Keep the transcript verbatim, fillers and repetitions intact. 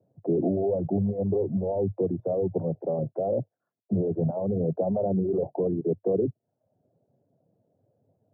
que hubo algún miembro no autorizado por nuestra bancada, ni de Senado, ni de Cámara, ni de los codirectores,